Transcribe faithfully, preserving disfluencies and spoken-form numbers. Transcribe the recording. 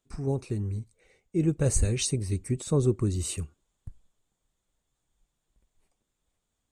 épouvante l'ennemi, et le passage s'exécute sans opposition.